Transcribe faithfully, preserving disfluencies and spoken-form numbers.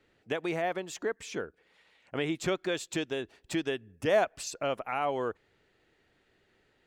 that we have in Scripture. I mean, he took us to the to the depths of our